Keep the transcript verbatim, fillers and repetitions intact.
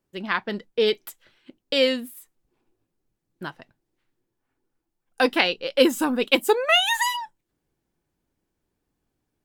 happened. It is nothing. Okay, it is something. It's amazing.